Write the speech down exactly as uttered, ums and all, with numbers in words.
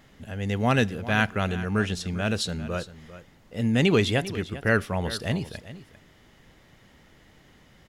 I mean, they wanted a background in emergency medicine, but in many ways, you have to be prepared for almost anything.